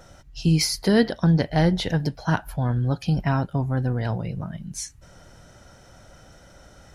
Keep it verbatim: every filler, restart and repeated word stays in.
He stood on the edge of the platform looking out over the railway lines.